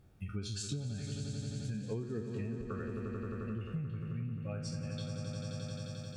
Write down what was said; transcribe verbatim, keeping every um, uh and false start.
It was a still night, with an odor of damp earth and a hint of green buds in it.